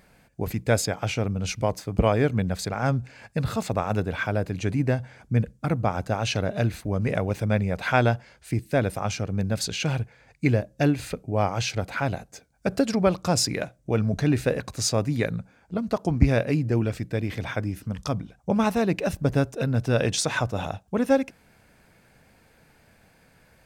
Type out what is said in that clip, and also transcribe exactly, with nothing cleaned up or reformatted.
وفي التاسع عشر من شباط فبراير من نفس العام انخفض عدد الحالات الجديدة من أربعة عشر ألف ومئة وثمانية حالة في الثالث عشر من نفس الشهر إلى ألف وعشرة حالات. التجربة القاسية والمكلفة اقتصادياً لم تقم بها أي دولة في التاريخ الحديث من قبل، ومع ذلك أثبتت النتائج صحتها. ولذلك